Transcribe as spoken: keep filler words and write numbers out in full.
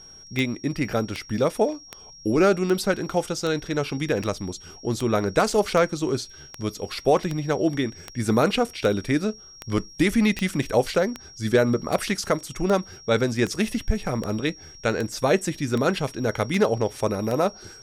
gegen integrante Spieler vor, oder du nimmst halt in Kauf, dass du deinen Trainer schon wieder entlassen musst. Und solange das auf Schalke so ist, wird es auch sportlich nicht nach oben gehen. Diese Mannschaft, steile These, wird definitiv nicht aufsteigen. Sie werden mit dem Abstiegskampf zu tun haben, weil wenn sie jetzt richtig Pech haben, André, dann entzweit sich diese Mannschaft in der Kabine auch noch voneinander,